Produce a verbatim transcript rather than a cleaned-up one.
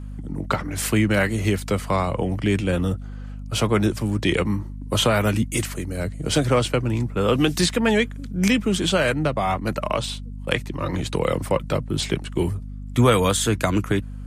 nogle gamle frimærkehæfter fra onkel et eller andet, og så går ned for at vurdere dem, og så er der lige et frimærke. Og så kan det også være på en ene plade. Men det skal man jo ikke. Lige pludselig så er den der bare, men der er også rigtig mange historier om folk, der er blevet slemt skuffet. Du er jo også uh, gammel crate